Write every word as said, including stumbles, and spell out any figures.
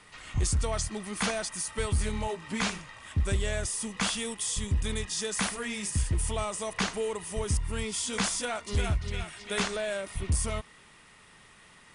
It starts moving fast, it spells M O B. They ask who killed you, then it just freeze and flies off the board. A voice scream, shook shot me. They laugh and turn.